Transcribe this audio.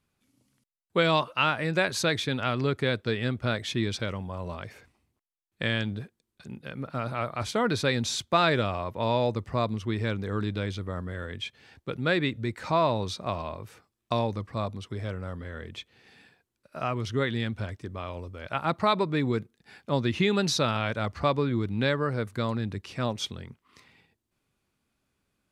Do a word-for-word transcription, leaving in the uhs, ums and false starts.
Well, I, in that section, I look at the impact she has had on my life. And I, I started to say, in spite of all the problems we had in the early days of our marriage, but maybe because of all the problems we had in our marriage, I was greatly impacted by all of that. I, I probably would, on the human side, I probably would never have gone into counseling